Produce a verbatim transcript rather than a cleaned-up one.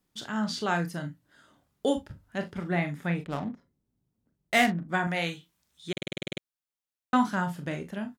aansluiten op het probleem van je klant en waarmee je kan gaan verbeteren.